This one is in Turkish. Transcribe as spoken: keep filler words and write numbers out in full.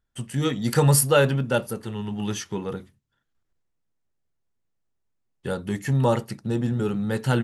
tutuyor. Yıkaması da ayrı bir dert zaten onu bulaşık olarak. Ya döküm mü artık ne bilmiyorum. Metal